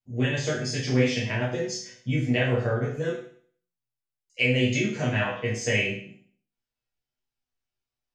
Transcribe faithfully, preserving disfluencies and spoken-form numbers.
when a certain situation happens, you've never heard of them, and they do come out and say